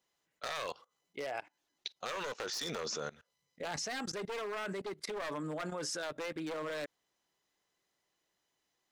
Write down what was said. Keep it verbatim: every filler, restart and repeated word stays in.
Oh. Yeah. I don't know if I've seen those then. Yeah, Sam's, they did a run. They did two of them. One was uh, Baby Yoda.